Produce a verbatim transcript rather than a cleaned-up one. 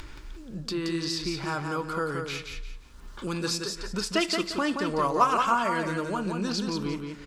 Did he have no courage? When the, st- the stakes of Plankton were a lot higher than the one in this movie,